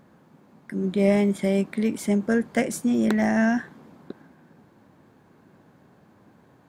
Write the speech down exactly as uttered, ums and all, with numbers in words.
Kemudian saya klik sampel teksnya ialah